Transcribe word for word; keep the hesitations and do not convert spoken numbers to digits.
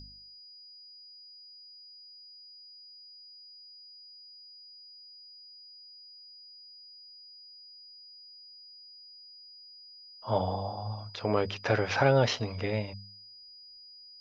어, 정말 기타를 사랑하시는 게